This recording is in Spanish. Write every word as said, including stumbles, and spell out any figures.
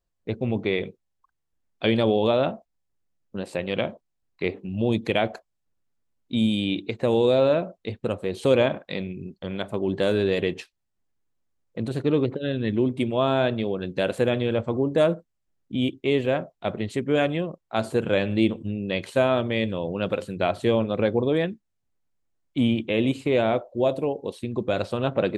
Es como que hay una abogada, una señora, que es muy crack, y esta abogada es profesora en, en una facultad de Derecho. Entonces creo que están en el último año o en el tercer año de la facultad y ella a principio de año hace rendir un examen o una presentación, no recuerdo bien, y elige a cuatro o cinco personas para que